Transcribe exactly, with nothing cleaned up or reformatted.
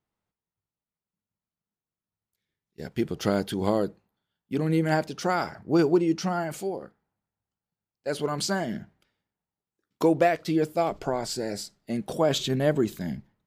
Yeah, people try too hard. You don't even have to try. What, what are you trying for? That's what I'm saying. Go back to your thought process and question everything.